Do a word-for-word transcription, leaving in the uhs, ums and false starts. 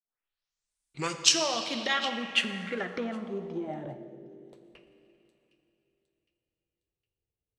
Laco ki dako gucung ki latingi idyere.